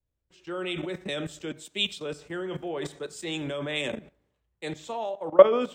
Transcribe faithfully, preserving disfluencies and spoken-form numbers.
which journeyed with him stood speechless, hearing a voice, but seeing no man. And Saul arose